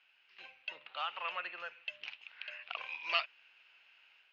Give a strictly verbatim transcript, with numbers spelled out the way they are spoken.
കാട്ടറ മടിക്കുന്ന